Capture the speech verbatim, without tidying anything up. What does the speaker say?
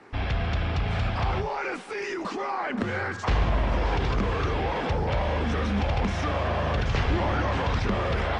I wanna see you cry, bitch! I never can